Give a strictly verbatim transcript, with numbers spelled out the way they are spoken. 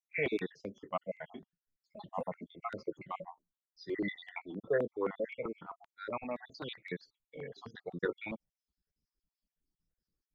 eh, se equiparon aquí, a participar, se equiparon. Sí, aquí puede poder montar una mesa y que eso se convierta